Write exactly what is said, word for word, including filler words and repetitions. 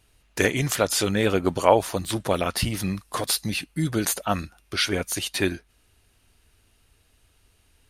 Der inflationäre Gebrauch von Superlativen kotzt mich übelst an, beschwert sich Till.